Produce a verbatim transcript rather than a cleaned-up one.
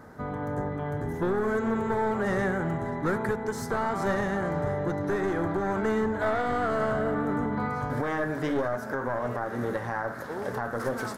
Four in the morning, look at the stars and what they are warning us. When the uh, Skirball invited me to have a type of retrospective